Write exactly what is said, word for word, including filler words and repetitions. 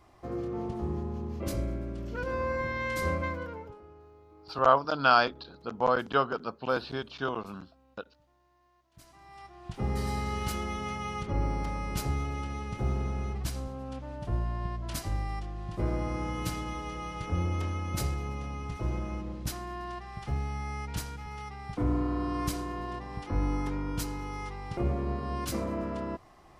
Throughout the night, the boy dug at the place he had chosen.